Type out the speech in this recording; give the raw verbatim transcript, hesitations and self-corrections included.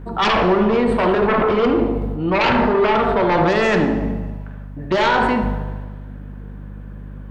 are only soluble in non-polar solvent. Dash is